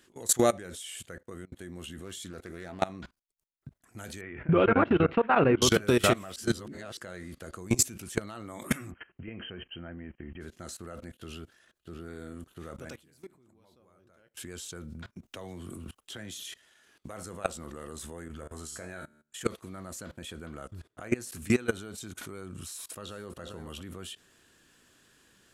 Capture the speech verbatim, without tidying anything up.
osłabiać, że tak powiem, tej możliwości, dlatego ja mam nadzieję, no ale właśnie, że, co dalej, bo że to jest sezon Jaska i taką instytucjonalną większość, przynajmniej tych dziewiętnastu radnych, którzy, którzy, która będzie czy jeszcze tą część bardzo ważną dla rozwoju, dla pozyskania środków na następne siedem lat. A jest wiele rzeczy, które stwarzają taką możliwość.